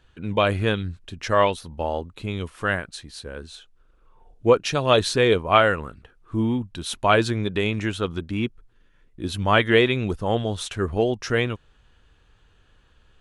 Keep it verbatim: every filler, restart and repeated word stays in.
Written by him to Charles the Bald, King of France, he says, "What shall I say of Ireland, who, despising the dangers of the deep, is migrating with almost her whole train of